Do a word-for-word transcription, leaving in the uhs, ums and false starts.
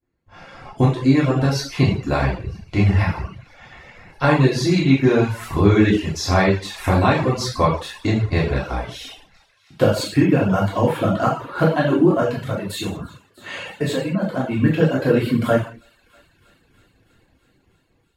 und ehren das Kindlein, den Herrn. Eine selige, fröhliche Zeit verleiht uns Gott im Himmelreich. Das Pilgerland auf Land ab hat eine uralte Tradition. Es erinnert an die mittelalterlichen drei